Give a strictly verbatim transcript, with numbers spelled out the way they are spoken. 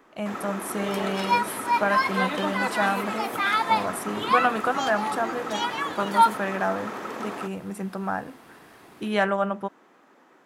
Entonces, para que no te dé mucha hambre o así. Bueno, a mí cuando me da mucha hambre me pongo súper grave de que me siento mal y ya luego no puedo